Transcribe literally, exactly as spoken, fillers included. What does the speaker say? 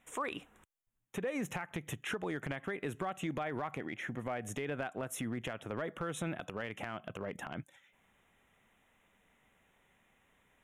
free. Today's tactic to triple your connect rate is brought to you by RocketReach, who provides data that lets you reach out to the right person at the right account at the right time.